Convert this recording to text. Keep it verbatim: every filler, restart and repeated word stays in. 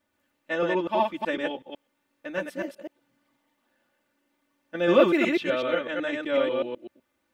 and a little coffee table, and that's it. And they look at each other and they go,